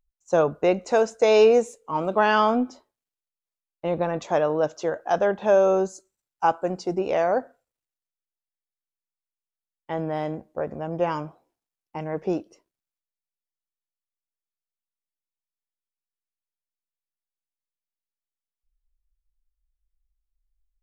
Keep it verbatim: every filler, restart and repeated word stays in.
So big toe stays on the ground, and you're going to try to lift your other toes up into the air and then bring them down and repeat.